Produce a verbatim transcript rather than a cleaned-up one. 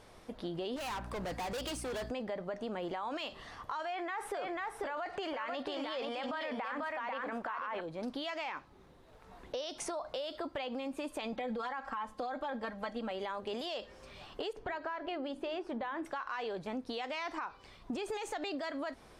की गई है। आपको बता दें कि सूरत में गर्भवती महिलाओं में अवेयरनेस प्रवृत्ति लाने के लिए लेबर डांस कार्यक्रम का आयोजन किया गया। एक सौ एक प्रेगनेंसी सेंटर द्वारा खास तौर पर गर्भवती महिलाओं के लिए इस प्रकार के विशेष डांस का आयोजन किया गया था, जिसमें सभी गर्भवती